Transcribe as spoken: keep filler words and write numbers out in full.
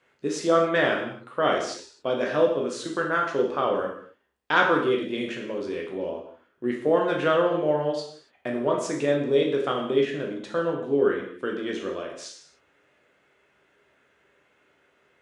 This young man, Christ, by the help of a supernatural power, abrogated the ancient Mosaic law, reformed the general morals, and once again laid the foundation of eternal glory for the Israelites.